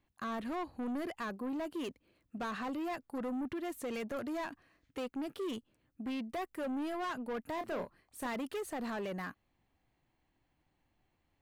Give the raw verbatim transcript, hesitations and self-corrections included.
ᱟᱨᱦᱚᱸ ᱦᱩᱱᱟᱹᱨ ᱟᱹᱜᱩᱭ ᱞᱟᱹᱜᱤᱫ ᱵᱟᱦᱟᱞ ᱨᱮᱭᱟᱜ ᱠᱩᱨᱩᱢᱩᱴᱩ ᱨᱮ ᱥᱮᱞᱮᱫᱚᱜ ᱨᱮᱭᱟᱜ ᱛᱟᱹᱠᱱᱤᱠᱤ ᱵᱤᱨᱫᱟᱹ ᱠᱟᱹᱢᱤᱭᱟᱹᱣᱟᱜ ᱜᱚᱴᱟ ᱫᱚ ᱥᱟᱹᱨᱤᱜᱮ ᱥᱟᱨᱦᱟᱣ ᱞᱮᱱᱟ ᱾